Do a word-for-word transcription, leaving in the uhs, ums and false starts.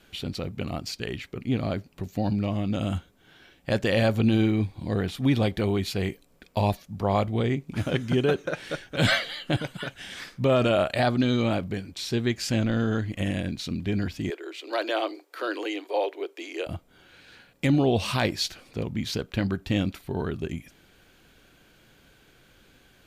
since I've been on stage. But, you know, I've performed on uh, at the Avenue, or as we like to always say, off Broadway. Get it? But uh, Avenue, I've been Civic Center and some dinner theaters. And right now I'm currently involved with the uh, Emerald Heist. That'll be September tenth for the